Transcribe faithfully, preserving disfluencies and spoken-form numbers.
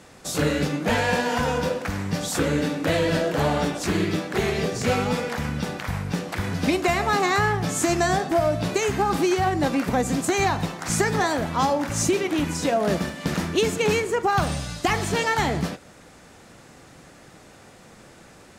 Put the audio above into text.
Mine damer og herrer, se med på D K fire, når vi præsenterer Syng med og Tippedit-showet. I skal hilse på Dansvingerne.